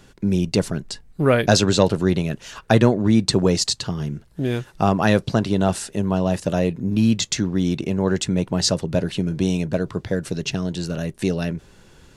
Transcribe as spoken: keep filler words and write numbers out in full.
me different. Right. As a result of reading it. I don't read to waste time. Yeah. Um, I have plenty enough in my life that I need to read in order to make myself a better human being and better prepared for the challenges that I feel I'm